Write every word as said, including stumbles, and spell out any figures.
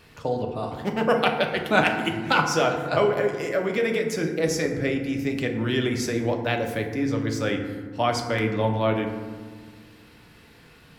Calder Park. Right, okay. So are, are we going to get to S M P, do you think, and really see what that effect is? Obviously, high speed, long loaded